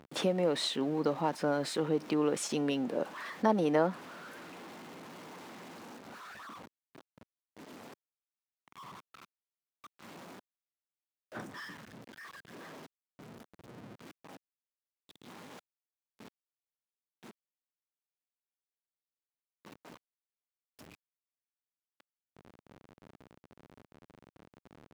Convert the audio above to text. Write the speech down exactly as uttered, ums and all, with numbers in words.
一天没有食物的话，真的是会丢了性命的。那你呢？